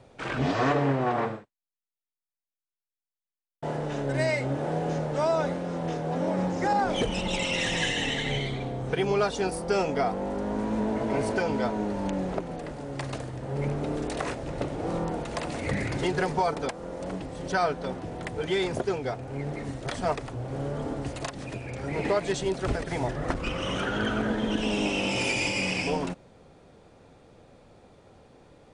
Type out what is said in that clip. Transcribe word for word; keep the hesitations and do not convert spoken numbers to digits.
tre, doi, unu, go! Primul lași în stânga. În stânga. Intră în poartă. Și cealaltă. Îl iei în stânga. Așa. Întoarce și intră pe prima. Bun.